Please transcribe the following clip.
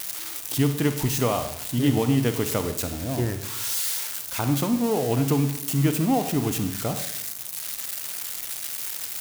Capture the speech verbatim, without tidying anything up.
기업들의 부실화 이게 네. 원인이 될 것이라고 했잖아요. 네. 가능성은 어느 정도 김 교수님은 어떻게 보십니까?